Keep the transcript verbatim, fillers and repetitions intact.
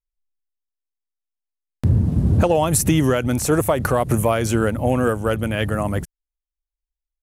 Hello, I'm Steve Redmond, Certified Crop Advisor and owner of Redmond Agronomics.